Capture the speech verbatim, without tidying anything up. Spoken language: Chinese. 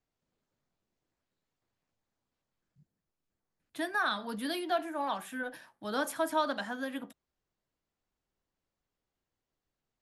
真的啊我觉得遇到这种老师，我都要悄悄的把他的这个